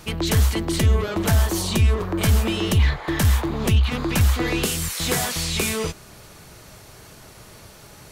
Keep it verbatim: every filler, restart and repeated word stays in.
It's just the two of us, you and me. We could be free, just you.